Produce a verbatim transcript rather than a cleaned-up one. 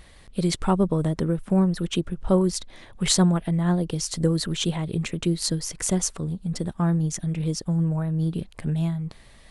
It is probable that the reforms which he proposed were somewhat analogous to those which he had introduced so successfully into the armies under his own more immediate command.